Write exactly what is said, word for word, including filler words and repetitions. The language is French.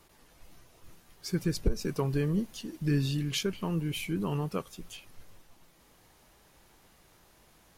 Cette espèce est endémique des îles Shetland du Sud en Antarctique.